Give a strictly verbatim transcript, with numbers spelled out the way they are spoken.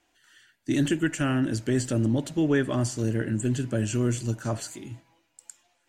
The integratron is based on the multiple wave oscillator invented by Georges Lakhovsky.